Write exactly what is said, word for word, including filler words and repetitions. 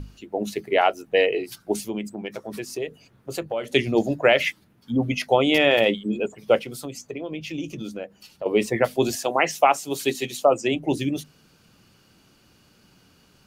que vão ser criadas até possivelmente esse momento acontecer, você pode ter de novo um crash. E o Bitcoin é, e os criptoativos são extremamente líquidos, né? Talvez seja a posição mais fácil de você se desfazer, inclusive nos